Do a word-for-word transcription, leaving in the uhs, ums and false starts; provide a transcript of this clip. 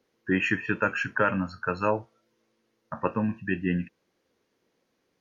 Ты еще все так шикарно заказал, а потом у тебя денег.